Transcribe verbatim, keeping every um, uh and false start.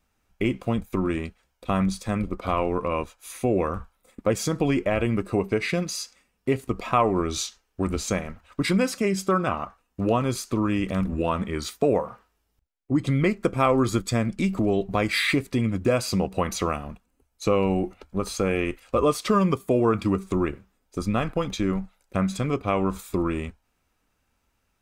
eight point three times ten to the power of four by simply adding the coefficients if the powers were the same, which in this case they're not. one is three and one is four. We can make the powers of ten equal by shifting the decimal points around. So let's say, let, let's turn the four into a three. It says nine point two times ten to the power of three